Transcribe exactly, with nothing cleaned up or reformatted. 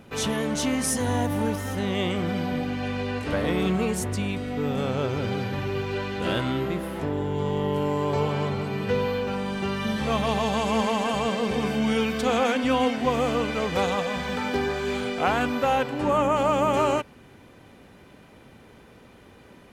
Change is everything. Pain is deeper than before. Love will turn your world around, and that world